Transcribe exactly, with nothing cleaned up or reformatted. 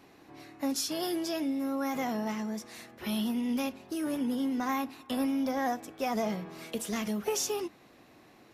A change in the weather, I was praying that you and me might end up together. It's like a wishing